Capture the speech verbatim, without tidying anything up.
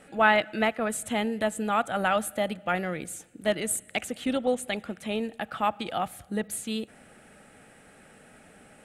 why macOS ten does not allow static binaries. That is, executables that contain a copy of libc